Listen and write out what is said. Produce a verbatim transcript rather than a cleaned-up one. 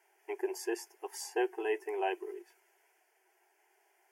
and consist of circulating libraries.